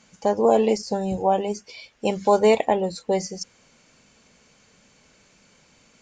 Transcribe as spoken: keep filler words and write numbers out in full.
estaduales son iguales en poder a los jueces.